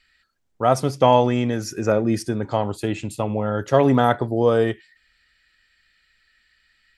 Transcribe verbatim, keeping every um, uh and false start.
Rasmus Dahlin is is at least in the conversation somewhere. Charlie McAvoy.